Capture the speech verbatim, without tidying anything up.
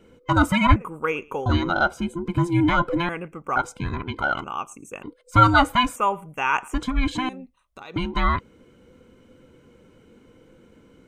Although, say you're a great goalie in the offseason because you know Panarin and Bobrovsky are going to be gone in the offseason. So unless they solve that situation, I mean, they're